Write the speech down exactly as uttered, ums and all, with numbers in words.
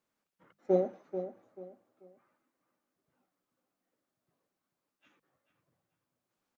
four, four, four, four.